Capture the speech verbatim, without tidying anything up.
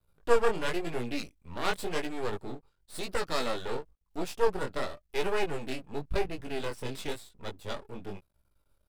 October నడిమి నుండి మార్చి నడిమి వరకు శీతాకాలాల్లో ఉష్ణోగ్రత ఇరవై నుండి ముప్పై డిగ్రీల సెల్సియస్ మధ్య ఉంటుంది.